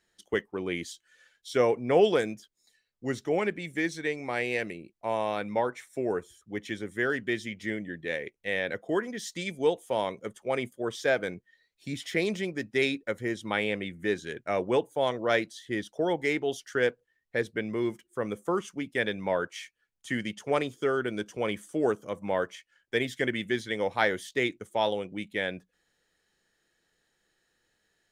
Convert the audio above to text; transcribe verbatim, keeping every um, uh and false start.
quick release. So Noland was going to be visiting Miami on March fourth, which is a very busy junior day. And according to Steve Wiltfong of twenty-four seven, he's changing the date of his Miami visit. Uh, Wiltfong writes his Coral Gables trip has been moved from the first weekend in March to the twenty-third and the twenty-fourth of March. Then he's going to be visiting Ohio State the following weekend.